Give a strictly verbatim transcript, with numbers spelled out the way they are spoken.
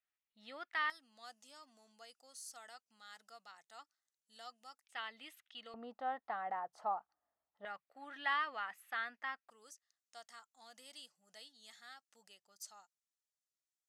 यो ताल मध्य मुम्बईको सडक मार्गबाट लगभग चालिस किलोमिटर टाढा छ र कुर्ला वा सान्ता क्रुज तथा अँधेरी हुँदै यहाँ पुगेको छ।